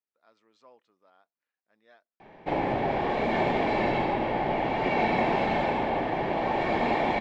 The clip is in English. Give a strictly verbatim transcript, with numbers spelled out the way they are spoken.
as a result of that, and yet